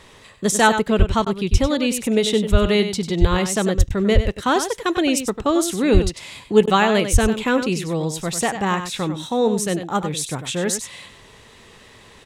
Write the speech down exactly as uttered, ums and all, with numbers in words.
The South Dakota Public Utilities Commission voted to deny Summit's permit because the company's proposed route would violate some counties' rules for setbacks from homes and other structures.